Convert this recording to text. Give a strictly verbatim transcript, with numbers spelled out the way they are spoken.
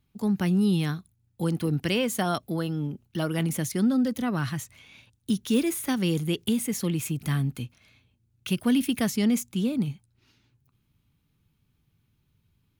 compañía o en tu empresa o en la organización donde trabajas y quieres saber de ese solicitante, ¿qué cualificaciones tiene?